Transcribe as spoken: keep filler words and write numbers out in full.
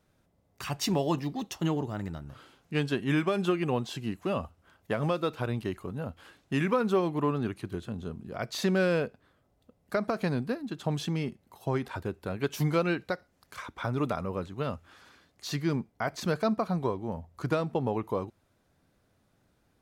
같이 먹어주고 저녁으로 가는 게 낫나요? 이게 이제 일반적인 원칙이 있고요. 양마다 다른 게 있거든요. 일반적으로는 이렇게 되죠. 이제 아침에 깜빡했는데 이제 점심이 거의 다 됐다. 그러니까 중간을 딱 반으로 나눠가지고요. 지금 아침에 깜빡한 거하고 그 다음번 먹을 거하고